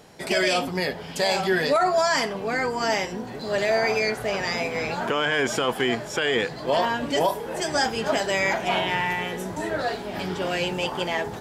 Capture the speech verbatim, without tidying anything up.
Carry on from here. Tag, you're it. We're one. We're one. Whatever you're saying, I agree. Go ahead, Sophie. Say it. Well, um, just well. to love each other and enjoy making up.